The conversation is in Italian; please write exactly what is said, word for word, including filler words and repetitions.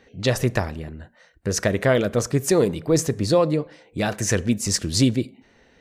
Just Italian, per scaricare la trascrizione di questo episodio e altri servizi esclusivi.